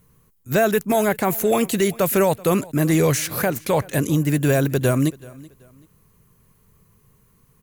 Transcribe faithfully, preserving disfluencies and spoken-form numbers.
Väldigt många kan få en kredit av Ferratum, men det görs självklart en individuell bedömning.